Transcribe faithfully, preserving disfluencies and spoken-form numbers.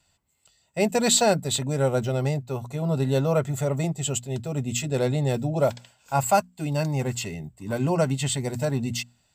È interessante seguire il ragionamento che uno degli allora più ferventi sostenitori di C della linea dura ha fatto in anni recenti, l'allora vice segretario di C